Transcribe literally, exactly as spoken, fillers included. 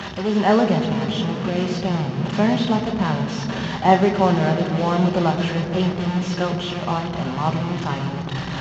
It was an elegant mansion of grey stone, furnished like a palace, every corner of it warm with the luxury of painting, sculpture, art, and modern refinement.